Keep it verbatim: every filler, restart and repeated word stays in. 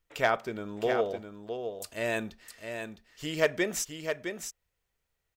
captain in Lowell. Captain in Lowell. And and he had been he had been